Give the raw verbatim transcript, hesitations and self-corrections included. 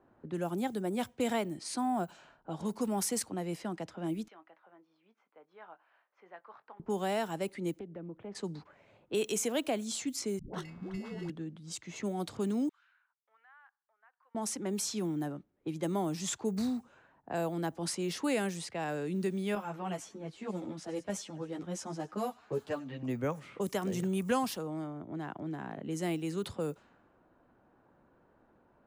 de l'ornière de manière pérenne, sans recommencer ce qu'on avait fait en quatre-vingt-huit et en quatre-vingt-dix-huit, c'est-à-dire ces accords temporaires avec une épée de Damoclès au bout. Et, et c'est vrai qu'à l'issue de ces de, de discussions entre nous, on a, on a commencé, même si on a évidemment jusqu'au bout, euh, on a pensé échouer, hein, jusqu'à une demi-heure avant la signature, on ne savait pas si on reviendrait sans accord. Au terme d'une nuit blanche. Au terme d'une nuit blanche, on, on, a, on a les uns et les autres